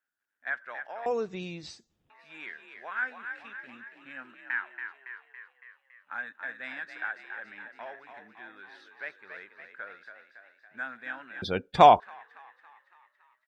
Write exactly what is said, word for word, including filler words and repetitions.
After all of these years, why are you keeping him out? I, I, the answer, I, I mean, all we can do is speculate because none of the owners are talking.